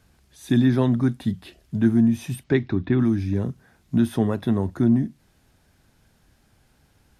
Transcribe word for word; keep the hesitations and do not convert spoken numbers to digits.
Ces légendes gothiques, devenues suspectes aux théologiens, ne sont maintenant connues